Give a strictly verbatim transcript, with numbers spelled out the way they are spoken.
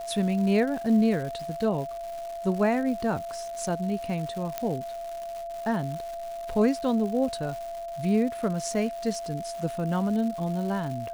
Swimming nearer and nearer to the dog, the wary ducks suddenly came to a halt, and, poised on the water, viewed from a safe distance the phenomenon on the land.